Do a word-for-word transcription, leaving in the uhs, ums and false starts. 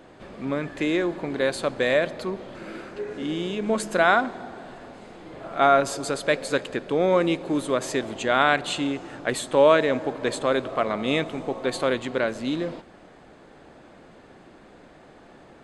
Manter o Congresso aberto e mostrar as, os aspectos arquitetônicos, o acervo de arte, a história, um pouco da história do Parlamento, um pouco da história de Brasília.